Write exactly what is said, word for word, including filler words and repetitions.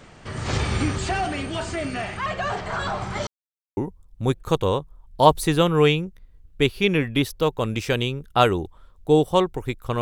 মুখ্যতঃ off-season rowing, পেশী-নিৰ্দিষ্ট conditioning আৰু কৌশল প্ৰশিক্ষণৰ